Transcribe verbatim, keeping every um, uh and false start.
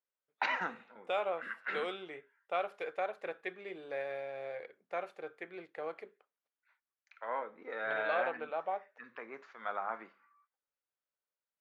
قُل. تعرف تقول لي تعرف ت تعرف ترتّب لي ال تعرف ترتّب لي الكواكب آه، دي من الأقرب يعني للأبعد؟ أنت جيت في ملعبي.